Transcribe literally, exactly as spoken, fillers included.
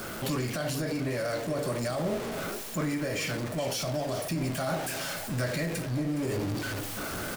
Les autoritats de Guinea Equatorial prohibeixen qualsevol activitat d'aquest moviment.